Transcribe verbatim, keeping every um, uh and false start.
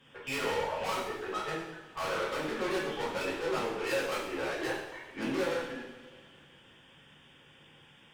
quiero aguante esta imagen. Ahora, me parece que habría que fortalecer las autoridades partidarias y un día ver si